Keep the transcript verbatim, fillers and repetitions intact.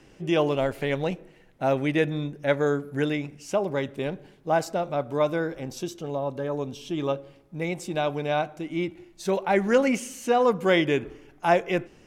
Deal in our family. Uh, we didn't ever really celebrate them. Last night, my brother and sister-in-law, Dale and Sheila, Nancy and I went out to eat. So I really celebrated. I, it,